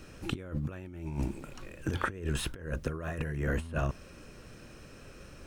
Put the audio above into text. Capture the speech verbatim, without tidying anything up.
you're blaming the creative spirit, the writer, yourself.